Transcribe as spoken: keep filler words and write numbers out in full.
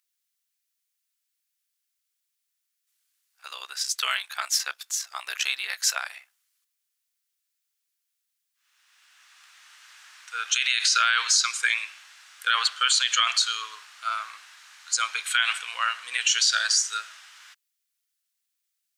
Hello, this is Dorian Concepts on the J D X I. The J D X I was something that I was personally drawn to because um, I'm a big fan of the more miniature-sized, the